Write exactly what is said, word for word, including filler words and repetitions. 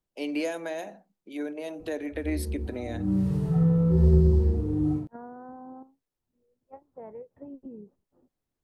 India में union territories कितनी है? टेरिटरी